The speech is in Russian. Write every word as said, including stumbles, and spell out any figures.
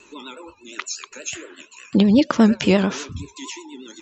Дневник вампиров.